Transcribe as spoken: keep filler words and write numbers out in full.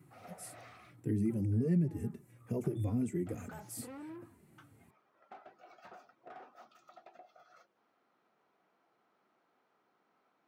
There's even limited health advisory guidance.